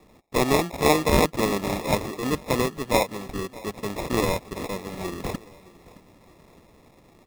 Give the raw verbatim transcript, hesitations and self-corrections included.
The non-current journals are the independent development groups which ensure the present news.